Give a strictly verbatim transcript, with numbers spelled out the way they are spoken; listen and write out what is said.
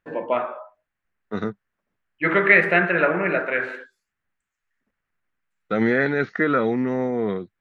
papá. Ajá. Yo creo que está entre la uno y la tres. También es que la uno